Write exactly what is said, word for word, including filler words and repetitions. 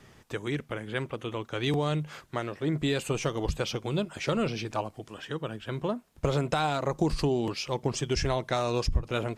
Teuir, per exemple, tot el que diuen, manos limpies, tot això que vostès secunden, això no és agitar la població, per exemple? Presentar recursos al Constitucional cada dos per tres en